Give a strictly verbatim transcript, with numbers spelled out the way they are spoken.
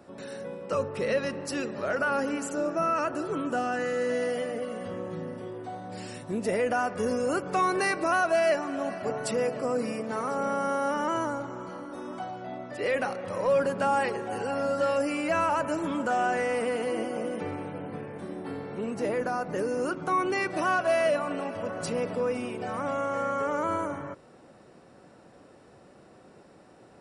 ਧੋਖੇ ਵਿੱਚ ਬੜਾ ਹੀ ਸਵਾਦ ਹੁੰਦਾ ਏ ਜਿਹੜਾ ਦਿਲ ਤੋਂ ਨਿਭਾਵੇ ਉਹਨੂੰ ਪੁੱਛੇ ਕੋਈ ਨਾ ਜਿਹੜਾ ਤੋੜਦਾ ਏ ਦਿਲ ਉਹੀ ਯਾਦ ਹੁੰਦਾ ਏ ਜਿਹੜਾ ਦਿਲ ਤੋਂ ਨਿਭਾਵੇ ਉਹਨੂੰ ਪੁੱਛੇ ਕੋਈ ਨਾ